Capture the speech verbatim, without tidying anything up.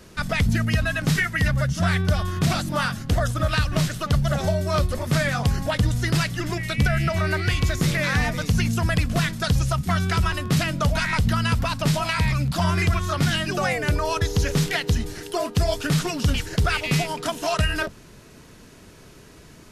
Bacteria and inferior protractor. Plus my personal outlook is looking for the whole world to prevail. Why you seem like you loop the third note on a major scale? I haven't seen so many whack ducks since I first got my Nintendo. Got my gun out, about to run out and call me with some endo. You ain't an artist, just sketchy. Don't draw conclusions. Babble porn comes harder than a